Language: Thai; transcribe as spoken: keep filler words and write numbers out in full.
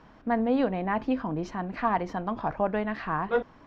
มันไม่อยู่ในหน้าที่ของดิฉันค่ะดิฉันต้องขอโทษด้วยนะคะ